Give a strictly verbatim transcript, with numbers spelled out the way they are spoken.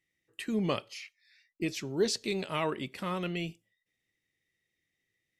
too much. It's risking our economy